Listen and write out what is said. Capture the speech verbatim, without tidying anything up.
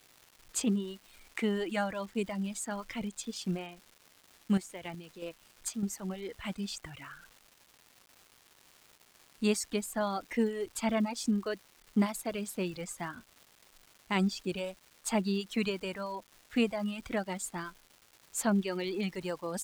친히 그 여러 회당에서 가르치심에 무사람에게 칭송을 받으시더라. 예수께서 그 자라나신 곳 나사렛에 이르사 안식일에 자기 규례대로 회당에 들어가사 성경을 읽으려고